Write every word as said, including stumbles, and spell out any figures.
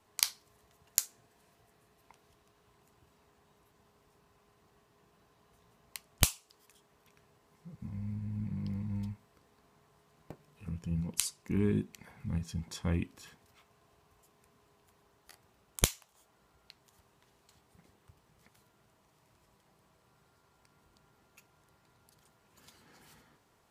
Um, everything looks good, nice and tight.